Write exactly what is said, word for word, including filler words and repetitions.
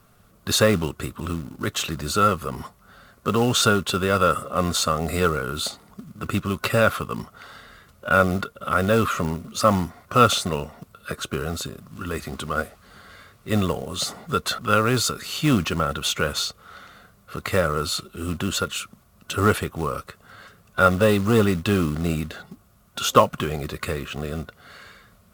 disabled people who richly deserve them, but also to the other unsung heroes, the people who care for them. And I know from some personal experience relating to my in-laws that there is a huge amount of stress for carers who do such terrific work, and they really do need to stop doing it occasionally and